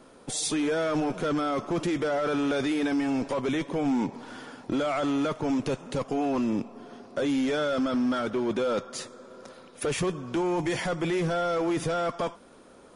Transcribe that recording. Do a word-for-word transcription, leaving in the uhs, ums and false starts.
الصيام كما كتب على الذين من قبلكم لعلكم تتقون أياما معدودات فشدوا بحبلها وثاقا